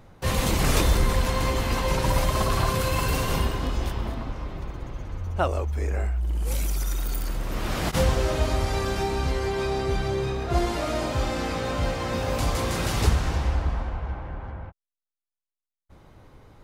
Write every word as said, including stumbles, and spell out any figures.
Hello, Peter.